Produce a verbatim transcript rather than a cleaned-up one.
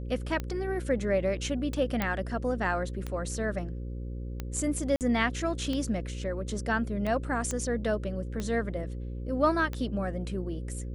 If kept in the refrigerator, it should be taken out a couple of hours before serving. Since it is a natural cheese mixture which has gone through no process or doping with preservative, it will not keep more than two weeks.